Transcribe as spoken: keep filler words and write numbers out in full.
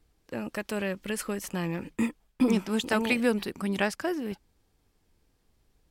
которое происходит с нами. Нет, вы же так ребенку не рассказываете.